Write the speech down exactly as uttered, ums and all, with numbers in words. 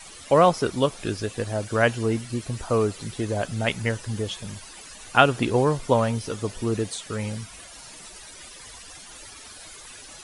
or else it looked as if it had gradually decomposed into that nightmare condition, out of the overflowings of the polluted stream.